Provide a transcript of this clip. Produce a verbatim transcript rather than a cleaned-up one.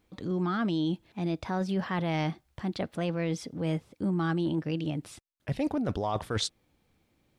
umami, and it tells you how to punch up flavors with umami ingredients. I think when the blog first